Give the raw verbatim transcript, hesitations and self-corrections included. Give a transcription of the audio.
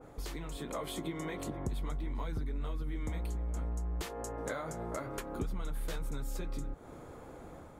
Svino steht auf, schicki Mickey. Ich mag die Mäuse genauso wie Mickey. Ja, ja, grüß meine Fans in der City.